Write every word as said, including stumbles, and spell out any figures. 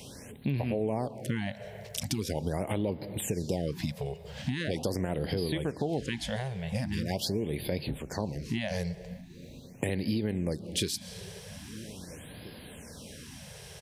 mm-hmm. a whole lot. Right. It does help me. I, I love sitting down with people. Yeah. Like, doesn't matter who. Super like, cool. Thanks for having me. Yeah, man, absolutely. Thank you for coming. Yeah. And, and even, like, just